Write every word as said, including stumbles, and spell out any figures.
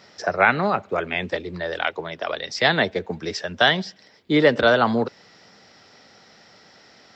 Serrano, actualment l'himne de la Comunitat Valenciana i que compleix cent anys, i l'entrada de la Mur